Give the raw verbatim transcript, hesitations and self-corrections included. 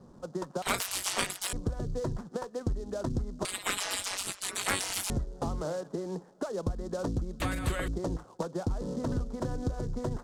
I'm hurting, cause your body does keep on working. What your eyes keep looking and lurking.